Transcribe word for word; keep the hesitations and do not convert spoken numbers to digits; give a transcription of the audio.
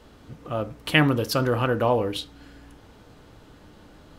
a camera that's under a hundred dollars,